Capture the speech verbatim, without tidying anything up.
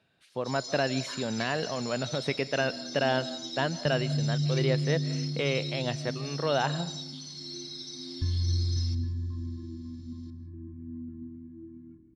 forma tradicional, o bueno, no sé qué tra tra tan tradicional podría ser, eh, en hacerlo en rodajas.